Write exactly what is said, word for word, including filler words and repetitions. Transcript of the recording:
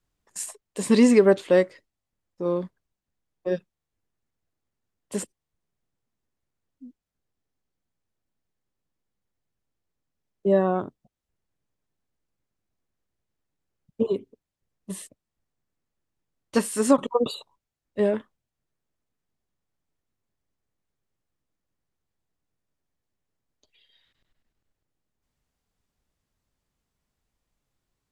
Das, das ist eine riesige Red Flag. So. äh, Das, ja, nee, das, das ist auch, glaube ich, ja.